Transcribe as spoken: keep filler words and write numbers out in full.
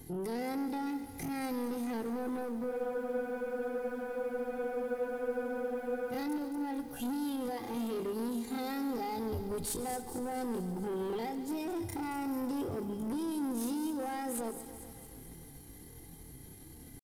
nganda kandi hariho n'obu kandi obu barikuhinga aheeru y'eihanga nigukira kuba niguhumura gye kandi obwingi waza